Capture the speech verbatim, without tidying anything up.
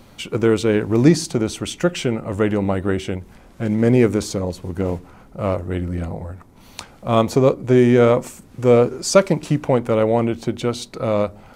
There's a release to this restriction of radial migration, and many of the cells will go uh, radially outward. Um, so the, the, uh, the second key point that I wanted to just uh,